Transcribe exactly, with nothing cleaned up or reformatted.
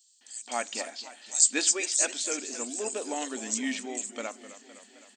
podcast. This week's episode is a little bit longer than usual, but I